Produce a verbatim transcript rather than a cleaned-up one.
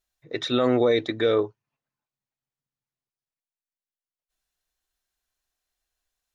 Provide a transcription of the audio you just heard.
It's a long way to go.